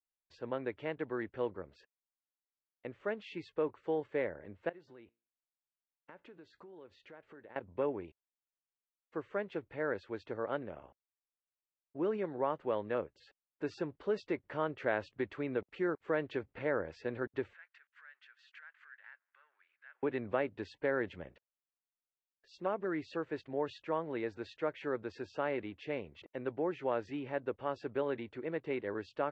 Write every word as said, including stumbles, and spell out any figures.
among the Canterbury pilgrims, and French she spoke full fair and fetisly, after the school of Stratford ap Bowie, for French of Paris was to her unknown. William Rothwell notes, the simplistic contrast between the pure French of Paris and her defective French of Stratford ap Bowie that would invite disparagement. Snobbery surfaced more strongly as the structure of the society changed, and the bourgeoisie had the possibility to imitate aristocracy